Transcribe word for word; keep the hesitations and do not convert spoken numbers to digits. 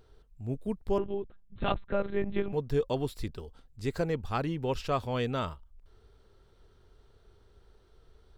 মুকুট পর্বত জাসকার রেঞ্জের মধ্যে অবস্থিত, যেখানে ভারী বর্ষা হয় না।